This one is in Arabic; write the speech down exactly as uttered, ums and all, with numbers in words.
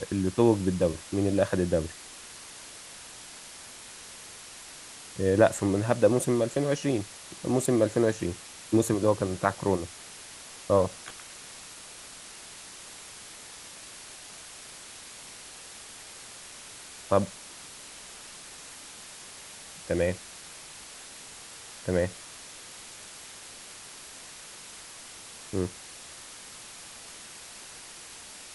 اللي توج بالدوري، مين اللي اخد الدوري؟ آه، لا، في من هبدأ موسم ألفين وعشرين. موسم ألفين وعشرين، الموسم اللي هو كان بتاع كورونا. اه. طب. تمام. تمام. مم.